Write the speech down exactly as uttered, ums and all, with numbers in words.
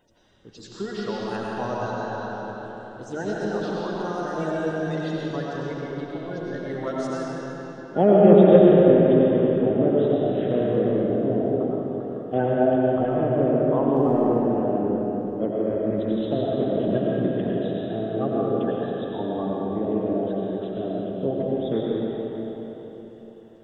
which is crucial at quad level. Is there anything else you're working on, or any other information you'd like to leave people with at your website? Oh, yes, definitely. My website is uh, I have an online uh, there's a site that is definitely tests and other tests online beyond that to expand the focus.